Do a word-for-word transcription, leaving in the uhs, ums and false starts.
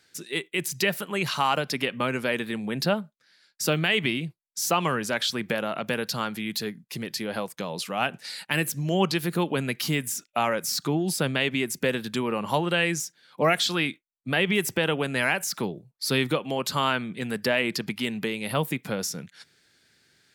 It, it's definitely harder to get motivated in winter. So maybe summer is actually better, a better time for you to commit to your health goals, right? And it's more difficult when the kids are at school. So maybe it's better to do it on holidays, or actually maybe it's better when they're at school. So you've got more time in the day to begin being a healthy person.